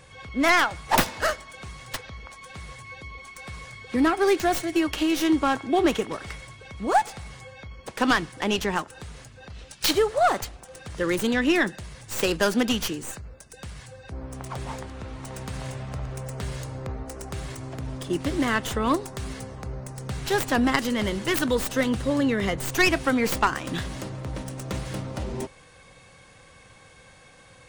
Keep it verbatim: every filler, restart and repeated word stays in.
Now! You're not really dressed for the occasion, but we'll make it work. What? Come on, I need your help. To do what? The reason you're here. Save those Medicis. Keep it natural. Just imagine an invisible string pulling your head straight up from your spine.